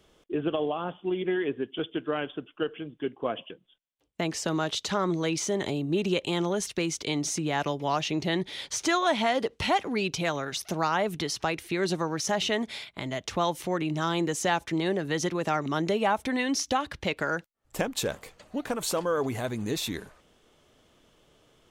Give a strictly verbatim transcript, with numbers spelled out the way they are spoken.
Is it a loss leader? Is it just to drive subscriptions? Good questions. Thanks so much, Tom Layson, a media analyst based in Seattle, Washington. Still ahead, pet retailers thrive despite fears of a recession. And at twelve forty-nine this afternoon, a visit with our Monday afternoon stock picker. Temp check. What kind of summer are we having this year?